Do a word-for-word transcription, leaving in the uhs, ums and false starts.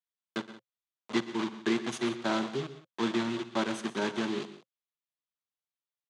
de puro preto sentado olhando para a cidade além.